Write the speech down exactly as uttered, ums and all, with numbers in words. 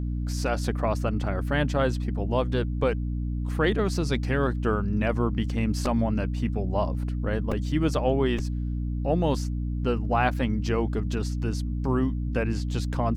success across that entire franchise. People loved it, but Kratos as a character never became someone that people loved, right? Like, he was always almost the laughing joke of just this brute that is just constantly